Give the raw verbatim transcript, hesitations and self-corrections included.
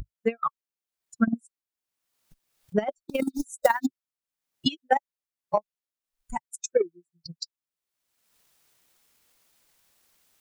there are ones that can stand in that of that's true, isn't it?